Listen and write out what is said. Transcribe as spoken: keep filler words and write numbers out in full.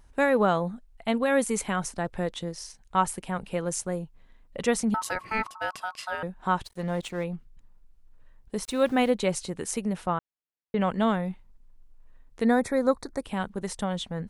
Very well. And where is this house that I purchase? Asked the Count carelessly, addressing himself half to the notary. The steward made a gesture that signified, "I do not know." The notary looked at the Count with astonishment.